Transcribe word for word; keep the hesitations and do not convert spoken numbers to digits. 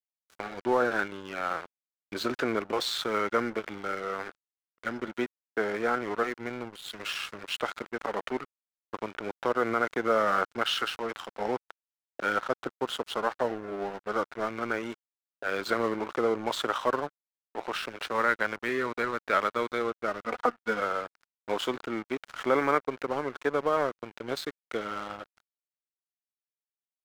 الموضوع يعني آه، نزلت من الباص آه، جنب ال آه، جنب البيت، آه، يعني قريب منه بس مش مش تحت البيت على طول. فكنت مضطر إن أنا كده أتمشى شوية خطوات. آه، خدت الفرصة بصراحة وبدأت بقى إن أنا إيه، آه، زي ما بنقول كده بالمصري أخرم وأخش من شوارع جانبية، وده يودي على ده وده يودي على ده لحد آه، ما وصلت للبيت. في خلال ما أنا كنت بعمل كده بقى كنت ماسك